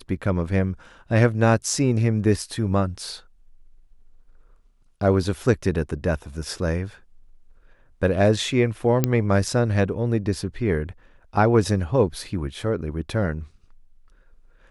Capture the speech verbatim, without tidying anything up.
become of him? I have not seen him this two months. I was afflicted at the death of the slave, but as she informed me my son had only disappeared, I was in hopes he would shortly return.